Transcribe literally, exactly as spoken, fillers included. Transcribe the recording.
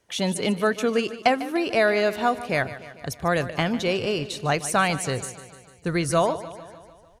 in virtually every area of healthcare as part of M J H Life Sciences. The result?